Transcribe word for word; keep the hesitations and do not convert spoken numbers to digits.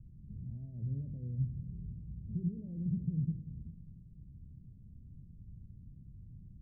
คืนนี้เลย